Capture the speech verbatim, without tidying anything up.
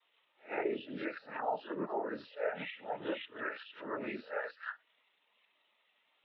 He is possible in Spanish language to release